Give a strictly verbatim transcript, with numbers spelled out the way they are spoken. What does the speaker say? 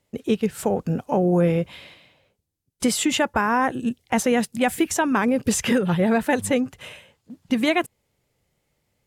ikke får den. Og øh, det synes jeg bare... Altså, jeg, jeg fik så mange beskeder. Jeg har i hvert fald tænkt, det virker